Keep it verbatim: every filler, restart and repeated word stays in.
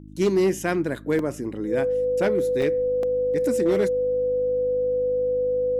¿Quién es Sandra Cuevas en realidad? ¿Sabe usted? Esta señora es